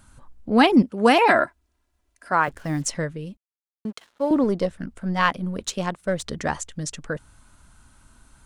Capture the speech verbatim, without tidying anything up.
When? Where?" cried Clarence Hervey, totally different from that in which he had first addressed Mister Percy.